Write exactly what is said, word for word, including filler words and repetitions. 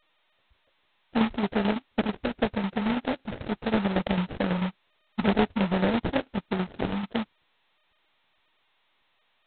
Il titolo rispetta contenuto e struttura della canzone, di ritmo veloce e pulsante.